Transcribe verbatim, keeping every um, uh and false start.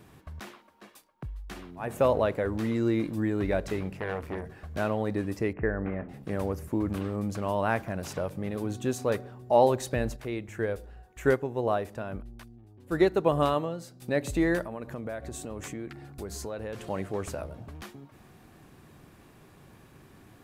I felt like I really, really got taken care of here. Not only did they take care of me, you know, with food and rooms and all that kind of stuff. I mean, it was just like all expense paid trip, trip of a lifetime. Forget the Bahamas. Next year, I want to come back to Snowshoot with Sledhead twenty-four seven.